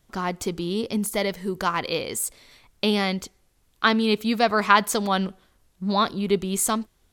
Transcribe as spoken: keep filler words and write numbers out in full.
God to be instead of who God is. And I mean, if you've ever had someone want you to be something,